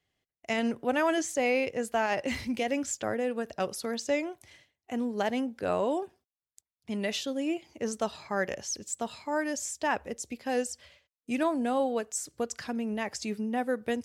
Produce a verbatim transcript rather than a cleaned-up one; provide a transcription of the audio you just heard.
And what I want to say is that getting started with outsourcing and letting go initially is the hardest. It's the hardest step. It's because you don't know what's what's coming next. You've never been